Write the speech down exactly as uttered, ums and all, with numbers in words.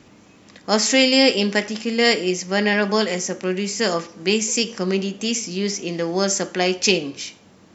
Australia in particular is vulnerable as A producer of basic commodities used in the world's supply chain